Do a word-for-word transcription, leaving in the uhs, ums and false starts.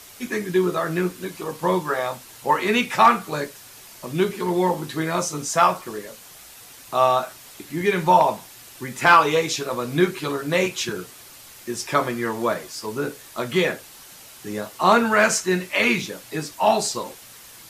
anything to do with our new nuclear program or any conflict of nuclear war between us and South Korea, uh, if you get involved, retaliation of a nuclear nature is coming your way. So the, again, the unrest in Asia is also